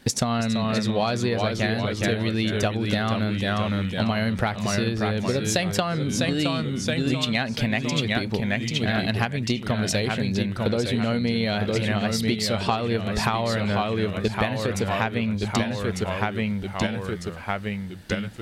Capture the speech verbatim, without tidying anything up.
this time, this time as wisely as, wisely as I can, as I can to really to double really down, double and, down and on my own practices, my own practices. Uh, but at the same time, same really, time really reaching out and connecting with people, connecting uh, and having deep conversations. And for those who know me, uh, you know, I speak so highly of the power and the benefits of having the benefits of having the benefits of having the benefits.